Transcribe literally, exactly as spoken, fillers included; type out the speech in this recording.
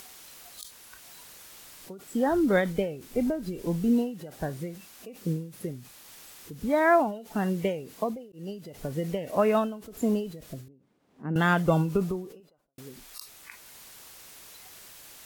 Otiambra day, ebeje obi neja paze, efuni sim. Obiara won kwan day, obe neja paze day, oyo no nkote neja paze. Ana dom dodo eja paze.